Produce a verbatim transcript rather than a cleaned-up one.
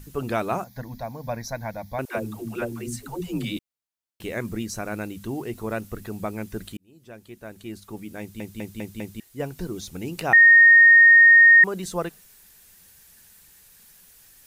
penggalak terutama barisan hadapan dan kumpulan berisiko tinggi. K M beri saranan itu ekoran perkembangan terkini jangkitan kes COVID sembilan belas yang terus meningkat. Disuarakan